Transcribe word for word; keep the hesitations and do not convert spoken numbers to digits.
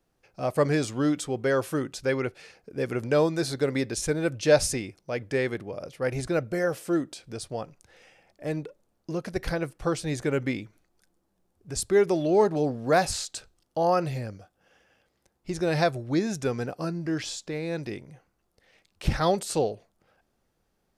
Uh, from his roots will bear fruit. So they would have, they would have known this is going to be a descendant of Jesse, like David was, right? He's going to bear fruit, this one. And look at the kind of person he's going to be. The Spirit of the Lord will rest on him. He's going to have wisdom and understanding, counsel